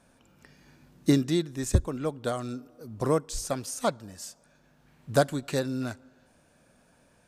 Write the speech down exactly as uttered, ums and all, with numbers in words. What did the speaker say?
Indeed, the second lockdown brought some sadness that we can